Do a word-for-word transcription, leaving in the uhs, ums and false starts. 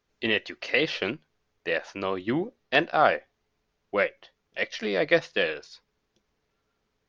In education, there's no you and I. Wait, actually I guess there is.